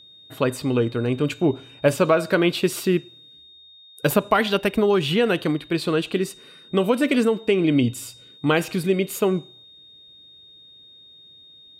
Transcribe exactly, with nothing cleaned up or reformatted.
Flight Simulator, né? Então, tipo, essa basicamente esse... essa parte da tecnologia, né, que é muito impressionante, que eles... Não vou dizer que eles não têm limites, mas que os limites são